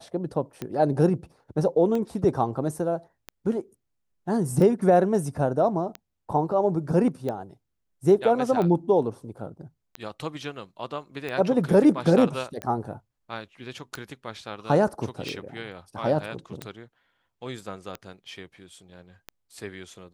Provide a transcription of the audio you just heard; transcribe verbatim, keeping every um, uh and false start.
başka bir topçu. Yani garip. Mesela onunki de kanka mesela böyle yani zevk vermez Icardi ama kanka ama bir garip yani. Zevk Ya vermez ama mesela mutlu olursun Icardi. ya tabii canım adam bir de yani Ya böyle çok kritik garip garip maçlarda işte kanka. hayır, bir de çok kritik maçlarda Hayat çok iş kurtarıyor yapıyor yani. ya. İşte Aynen hayat hayat kurtarıyor. kurtarıyor. O yüzden zaten şey yapıyorsun yani. Seviyorsun adamı.